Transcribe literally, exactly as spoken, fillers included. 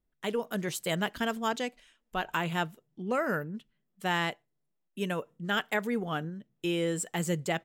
I don't understand that kind of logic, but I have learned that, you know, not everyone is as adept